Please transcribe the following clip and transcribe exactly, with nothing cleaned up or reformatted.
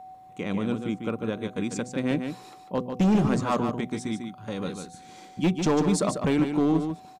कि अमेजन फ्लिपकार्ट पर जाके खरीद सकते हैं और तीन हजार रुपए की सिर्फ है बस। ये चौबीस अप्रैल को